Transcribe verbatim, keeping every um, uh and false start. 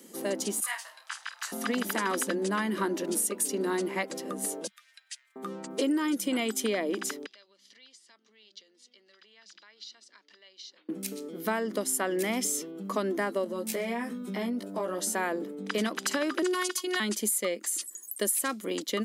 thirty-seven to three thousand nine hundred sixty-nine hectares. In nineteen eighty-eight, there were three sub-regions in the Rías Baixas appellation: Val do Salnés, Condado do Dea, and O Rosal. In October nineteen ninety-six, the sub-region